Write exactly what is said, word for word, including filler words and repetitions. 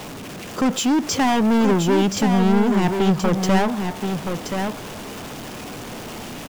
Could you tell me Could the way to New Happy Hotel? Happy Hotel?